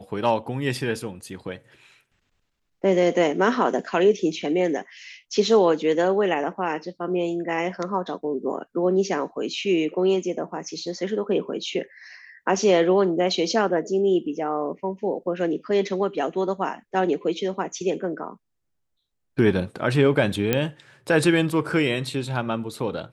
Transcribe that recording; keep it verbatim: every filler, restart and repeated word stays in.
回到工业系的这种机会。对对对，蛮好的，考虑挺全面的。其实我觉得未来的话，这方面应该很好找工作。如果你想回去工业界的话，其实随时都可以回去。而且如果你在学校的经历比较丰富，或者说你科研成果比较多的话，到你回去的话，起点更高。对的，而且有感觉在这边做科研其实还蛮不错的。